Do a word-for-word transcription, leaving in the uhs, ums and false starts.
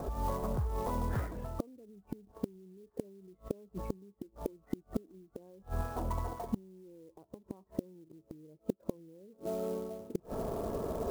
Comme d'habitude, pour vous mettre en émission, j'utilise le produit P Usage qui euh, a un parfum de la citronnelle.